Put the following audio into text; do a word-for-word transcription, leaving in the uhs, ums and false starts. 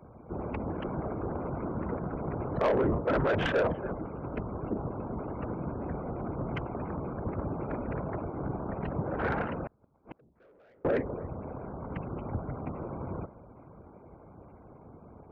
Probably by myself.